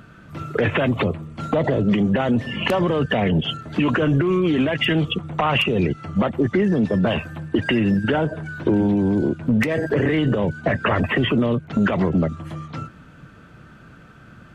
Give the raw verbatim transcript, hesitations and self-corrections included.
a census. That has been done several times. You can do elections partially, but it isn't the best. It is just to get rid of a transitional government.